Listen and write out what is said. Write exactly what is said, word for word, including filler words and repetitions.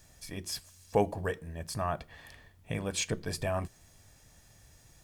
It's folk written. It's not, hey, let's strip this down